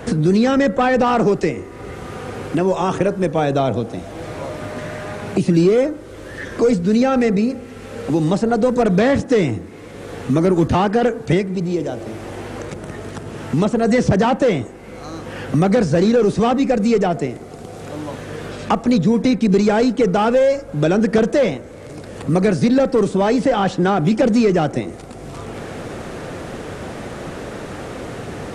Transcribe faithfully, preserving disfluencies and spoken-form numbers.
दुनिया में पायदार होते हैं न वो आखिरत में पायदार होते हैं। इसलिए तो इस दुनिया में भी वो मसनदों पर बैठते हैं मगर उठाकर फेंक भी दिए जाते हैं। मसनदें सजाते हैं मगर जलील और रुसवा भी कर दिए जाते हैं। अपनी झूठी किबरियाई के दावे बुलंद करते हैं मगर जिल्लत और रुसवाई से आशना भी कर दिए जाते हैं।